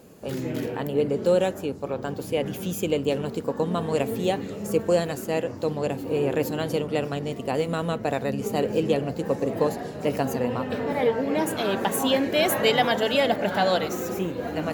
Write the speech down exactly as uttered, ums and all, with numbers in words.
en, a nivel de tórax y por lo tanto sea difícil el diagnóstico con mamografía, se puedan hacer tomograf- eh, resonancia nuclear magnética de mama para realizar el diagnóstico precoz del cáncer de mama. Es para algunas eh, pacientes de la mayoría de los prestadores. Sí, la